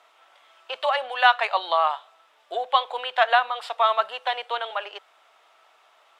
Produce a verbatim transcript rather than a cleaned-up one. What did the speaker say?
Ito ay mula kay Allah upang kumita lamang sa pamamagitan nito ng maliit